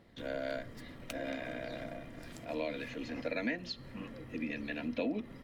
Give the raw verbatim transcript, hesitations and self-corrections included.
eh, eh, a l'hora de fer els enterraments, evidentment amb taüt,